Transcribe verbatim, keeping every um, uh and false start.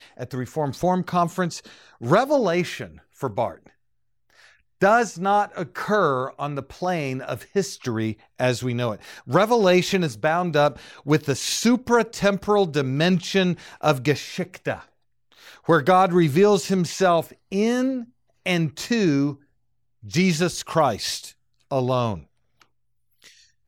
at the Reform Forum Conference, revelation for Barth does not occur on the plane of history as we know it. Revelation is bound up with the supratemporal dimension of Geschichte, where God reveals himself in and to Jesus Christ alone.